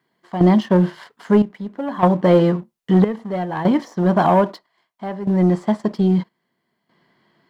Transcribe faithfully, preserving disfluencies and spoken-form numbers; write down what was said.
financial free people, how they live their lives without having the necessity